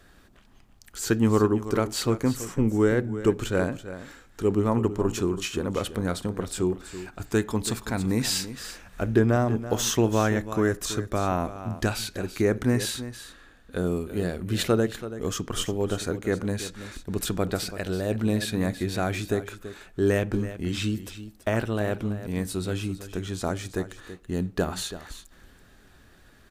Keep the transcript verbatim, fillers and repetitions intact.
středního rodu, která celkem funguje dobře, kterou bych vám doporučil určitě, nebo aspoň já s ním pracuju. A to je koncovka N I S a jde nám o slova, jako je třeba Das Ergebnis, je výsledek, jo, super slovo Das Ergebnis, nebo třeba Das Erlebnis je nějaký zážitek, Leben je žít, Erleben je něco zažít, takže zážitek je Das.